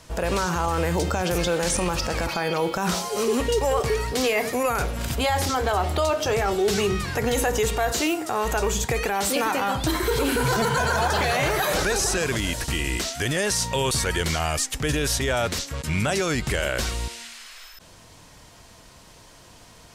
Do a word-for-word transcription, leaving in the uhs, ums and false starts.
Premáhala, nech ukážem, že ne som až taká fajnovka. Nie, ja som vám dala to, čo ja ľúbim. Tak mne sa tiež páči, tá ružička je krásna. A... okay. Bez servítky. Dnes o sedemnásť päťdesiat na Jojke.